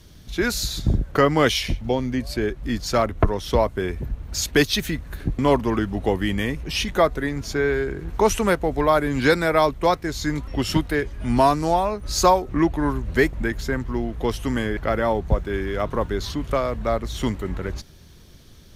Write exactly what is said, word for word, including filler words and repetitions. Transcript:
Știți? Cămăși, bondițe, ițari, prosoape, specific nordului Bucovinei și catrințe, costume populare în general, toate sunt cusute manual sau lucruri vechi, de exemplu costume care au poate aproape suta, dar sunt întreți.